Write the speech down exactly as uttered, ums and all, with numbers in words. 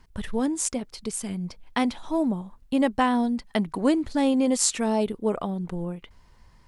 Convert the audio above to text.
but one step to descend, and Homo in a bound and Gwynplaine in a stride were on board.